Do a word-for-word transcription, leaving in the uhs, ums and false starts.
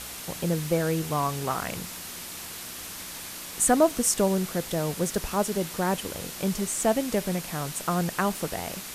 in a very long line. Some of the stolen crypto was deposited gradually into seven different accounts on Alphabay,